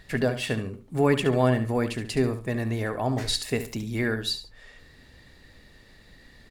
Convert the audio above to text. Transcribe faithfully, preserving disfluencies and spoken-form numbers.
introduction, Voyager one and Voyager two have been in the air almost fifty years.